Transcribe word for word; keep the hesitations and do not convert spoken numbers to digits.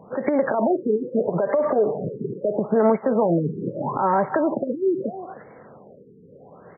Приступили к работе и подготовке к отопительному сезону. А, скажите,